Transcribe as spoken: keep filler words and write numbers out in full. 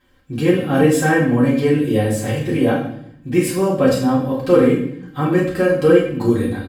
ᱜᱮᱞᱟᱨᱮᱥᱟᱭ ᱢᱚᱲᱮᱜᱮᱞ ᱮᱭᱟᱭ ᱥᱟᱹᱦᱤᱛ ᱨᱮᱭᱟᱜ ᱫᱤᱥᱣᱟᱹ ᱵᱟᱪᱷᱱᱟᱣ ᱚᱠᱛᱚ ᱨᱮ ᱟᱢᱵᱮᱫᱠᱚᱨ ᱫᱚᱭ ᱜᱩᱨ ᱮᱱᱟ ᱾